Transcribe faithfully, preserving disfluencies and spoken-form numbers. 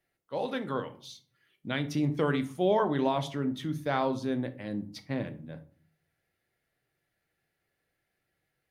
Golden Girls, nineteen thirty-four. We lost her in two thousand ten.